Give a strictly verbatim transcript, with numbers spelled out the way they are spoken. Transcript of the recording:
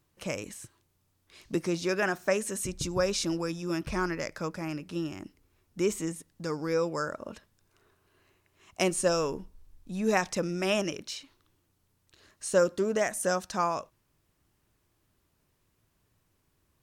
case, because you're going to face a situation where you encounter that cocaine again. This is the real world. And so you have to manage. So through that self-talk,